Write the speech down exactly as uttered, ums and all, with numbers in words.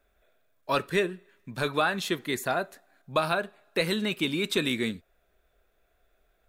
और फिर भगवान शिव के साथ बाहर टहलने के लिए चली गईं।